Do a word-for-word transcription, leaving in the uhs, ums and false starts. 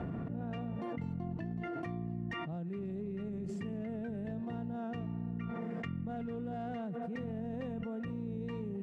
Alisema na malula ke boni